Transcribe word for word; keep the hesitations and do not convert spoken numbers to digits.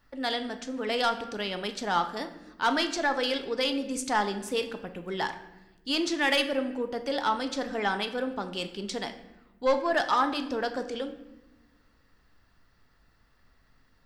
நலன் மற்றும் விளையாட்டுத்துறை அமைச்சராக அமைச்சரவையில் உதயநிதி ஸ்டாலின் சேர்க்கப்பட்டுள்ளார். இன்று நடைபெறும் கூட்டத்தில் அமைச்சர்கள் அனைவரும் பங்கேற்கின்றனர். ஒவ்வொரு ஆண்டின் தொடக்கத்திலும்